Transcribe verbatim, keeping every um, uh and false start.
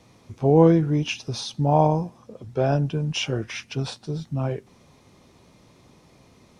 The boy reached the small, abandoned church just as night.